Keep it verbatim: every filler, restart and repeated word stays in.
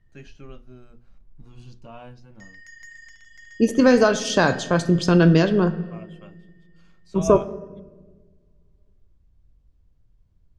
textura de, de vegetais, nem nada. E se tiveres olhos fechados, faz-te impressão na mesma? Faz, faz. Só, só...